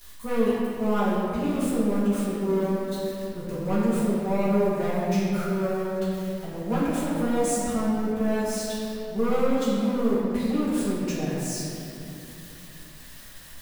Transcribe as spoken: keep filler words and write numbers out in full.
Great, wide, beautiful, wonderful world, with the wonderful water round you curled, and the wonderful grass upon your breast, world you were beautifully dressed.